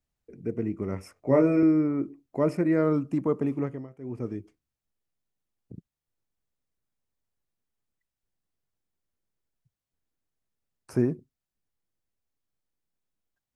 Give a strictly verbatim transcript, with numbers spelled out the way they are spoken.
de películas. ¿Cuál, cuál sería el tipo de películas que más te gusta a ti? Sí.